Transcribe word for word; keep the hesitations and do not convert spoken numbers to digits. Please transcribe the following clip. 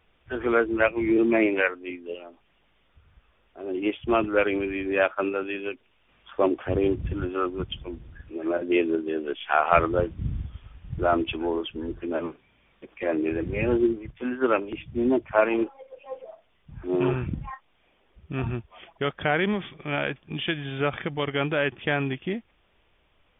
Mesela yürümeyin deydi. Yani işitmediler mi deydi, yakında deydi. İslam Karim televizyonda çıkıp ne deydi deydi. Şaharda İslamcı boğuş mümkün ama kendiydi. Ben özüm televizyon işittiğinde Karim Yok, Karimov o'sha Jizzaxga borganda aytgandiki,